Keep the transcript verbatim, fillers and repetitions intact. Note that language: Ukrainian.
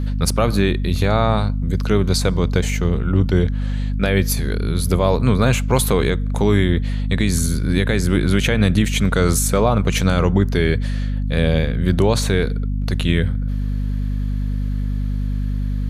Насправді, я відкрив для себе те, що люди навіть здавали, ну, знаєш, просто як коли якийсь, якась звичайна дівчинка з села починає робити е, відоси такі